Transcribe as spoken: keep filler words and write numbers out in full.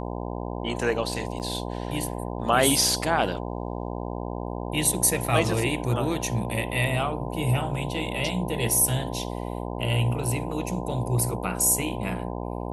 e entregar o serviço. Isso, mas, cara... Isso que você falou mas, assim, aí, por ah, último, é, é algo que realmente é interessante. É, inclusive, no último concurso que eu passei, né,